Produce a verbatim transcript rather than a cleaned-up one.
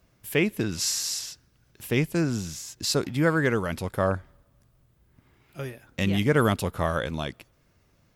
Faith is, faith is, so do you ever get a rental car? Oh, yeah. And yeah. you get a rental car and like,